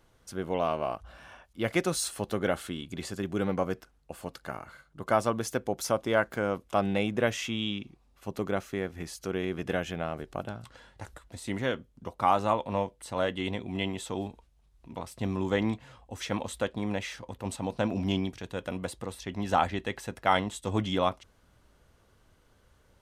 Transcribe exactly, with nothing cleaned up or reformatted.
vyvolává. Jak je to s fotografií, když se teď budeme bavit o fotkách? Dokázal byste popsat, jak ta nejdražší fotografie v historii vydražená vypadá? Tak myslím, že dokázal. Ono celé dějiny umění jsou vlastně mluvení o všem ostatním, než o tom samotném umění, protože to je ten bezprostřední zážitek setkání z toho díla.